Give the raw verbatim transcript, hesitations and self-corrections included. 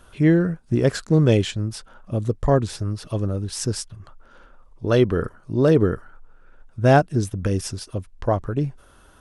Hear the exclamations of the partisans of another system. Labor, labor, that is the basis of property.